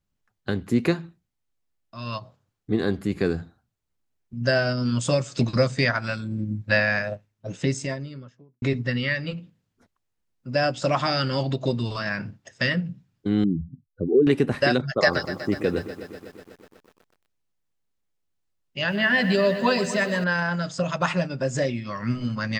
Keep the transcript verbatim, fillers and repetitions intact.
انتيكا. اه. مين انتيكا ده؟ ده مصور فوتوغرافي على ال- على الفيس يعني، مشهور جدا يعني. ده بصراحة أنا واخده قدوة يعني، أنت فاهم؟ امم طب قول لي كده، احكي ده لي في اكتر عن مكانك. انتيكا ده. يعني عادي، هو كويس يعني. أنا أنا بصراحة بحلم أبقى زيه عموما